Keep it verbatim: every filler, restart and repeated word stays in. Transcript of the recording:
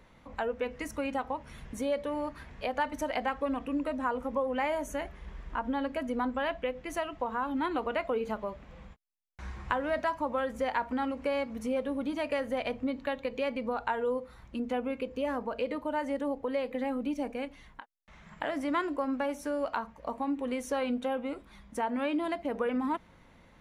আৰু প্ৰেক্টিচ কৰি থাকক যেহেতু এটা পিছত এটাকৈ নতুনকৈ ভাল খবৰ ওলাই আছে আপোনালোকে যিমান পাৰে প্ৰেক্টিচ আৰু পঢ়া শুনা লগতে কৰি থাকক আৰু এটা খবৰ যে আপোনালোকে যেহেতু সুধি থাকে যে এডমিট কাৰ্ড কেতিয়া দিব আৰু ইন্টাৰভিউ কেতিয়া হ'ব এইটো কথা যেহেতু সকলোৱে একেৰাহে সুধি থাকে আৰু যিমান গম পাইছো অসম পুলিচৰ ইন্টাৰভিউ জানুৱাৰী নহলে ফেব্ৰুৱাৰী মাহত